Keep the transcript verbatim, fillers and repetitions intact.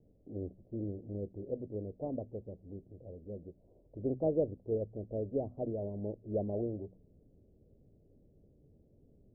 nchini mwetu. Hebu tuone kwamba kesho asubuhi tunatarajia kuzungumzia Victoria, tunatarajia hali ya, ya mawingu